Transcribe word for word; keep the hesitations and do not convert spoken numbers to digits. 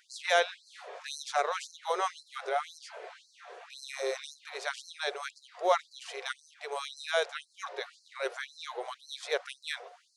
especial de desarrollo económico a través de la interesación de nuestros puertos y la multimodalidad de transporte referido, como tú decías también,